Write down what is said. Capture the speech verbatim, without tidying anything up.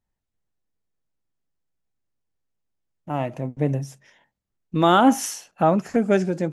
Ah, então beleza. Mas a única coisa que eu tenho